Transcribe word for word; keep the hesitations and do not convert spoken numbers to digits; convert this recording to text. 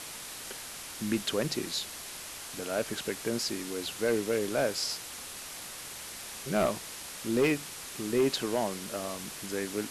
mid twenties. The life expectancy was very very less. No, late later on um, they will